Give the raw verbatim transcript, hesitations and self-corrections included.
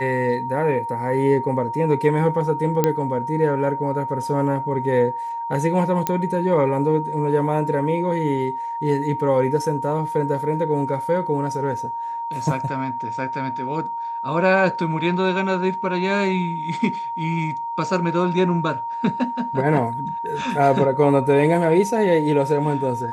Eh, dale, estás ahí compartiendo. Qué mejor pasatiempo que compartir y hablar con otras personas, porque así como estamos tú ahorita yo, hablando una llamada entre amigos y, y, y pero ahorita sentados frente a frente con un café o con una cerveza. Exactamente, exactamente. Vos- ahora estoy muriendo de ganas de ir para allá y, y pasarme todo el día en un bar. Bueno, eh, ah, por- cuando te vengas me avisas y, y lo hacemos entonces.